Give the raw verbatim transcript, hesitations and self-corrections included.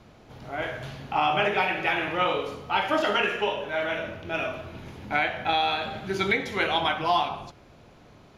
All right. Uh, I met a guy named Daniel Rose. I first I read his book and I read it, met him. All right. Uh, there's a link to it on my blog.